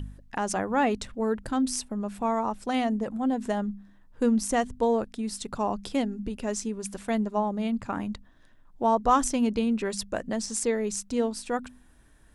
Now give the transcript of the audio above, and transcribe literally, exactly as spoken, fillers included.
as I write, word comes from a far-off land that one of them, whom Seth Bullock used to call Kim because he was the friend of all mankind, while bossing a dangerous but necessary steel structure,